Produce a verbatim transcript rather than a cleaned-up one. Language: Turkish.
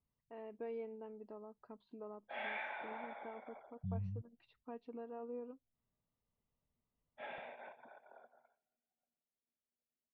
Ee, böyle yeniden bir dolap, kapsül dolap kurmak istiyorum. Hatta ufak ufak Hmm. başladım. Küçük parçaları alıyorum.